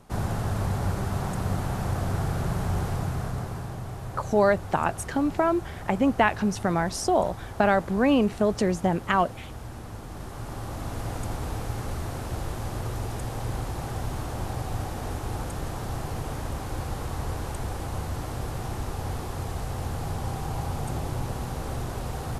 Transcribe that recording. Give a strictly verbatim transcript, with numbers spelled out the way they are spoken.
core thoughts come from, I think that comes from our soul, but our brain filters them out.